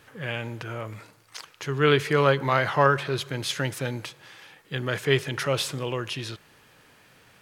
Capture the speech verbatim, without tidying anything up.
and um, to really feel like my heart has been strengthened in my faith and trust in the Lord Jesus.